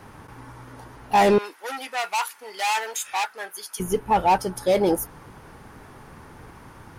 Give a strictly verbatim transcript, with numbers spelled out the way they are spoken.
Beim unüberwachten Lernen spart man sich die separate Trainings-